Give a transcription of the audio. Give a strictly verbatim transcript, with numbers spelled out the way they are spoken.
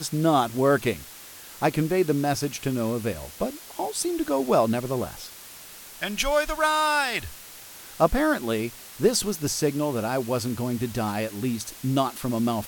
is not working. I conveyed the message to no avail, but all seemed to go well nevertheless. Enjoy the ride! Apparently, this was the signal that I wasn't going to die, at least not from a malfunction.